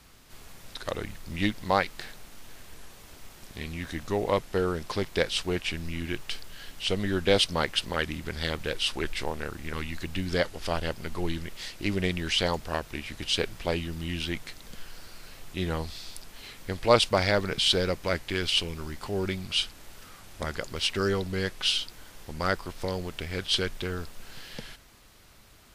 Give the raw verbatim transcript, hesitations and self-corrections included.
got a mute mic, and you could go up there and click that switch and mute it. Some of your desk mics might even have that switch on there. You know, you could do that without having to go even even in your sound properties. You could sit and play your music, you know. And plus, by having it set up like this on the recordings, I got my stereo mix, my microphone with the headset there.